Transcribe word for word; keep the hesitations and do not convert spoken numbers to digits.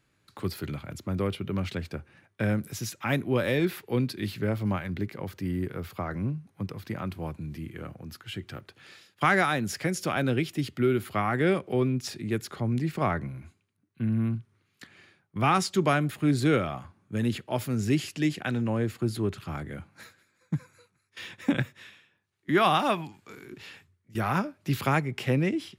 Kurz Viertel nach eins. Mein Deutsch wird immer schlechter. Ähm, es ist ein Uhr elf und ich werfe mal einen Blick auf die äh, Fragen und auf die Antworten, die ihr uns geschickt habt. Frage eins. Kennst du eine richtig blöde Frage? Und jetzt kommen die Fragen. Mhm. Warst du beim Friseur, wenn ich offensichtlich eine neue Frisur trage? ja, ja, die Frage kenne ich.